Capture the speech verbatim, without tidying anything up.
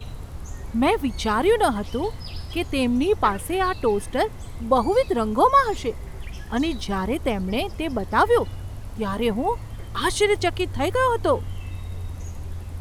મેં વિચાર્યું ન હતું કે તેમની પાસે આ ટોસ્ટર બહુવિધ રંગોમાં હશે અને જ્યારે તેમણે તે બતાવ્યું ત્યારે હું આશ્ચર્યચકિત થઈ ગયો હતો.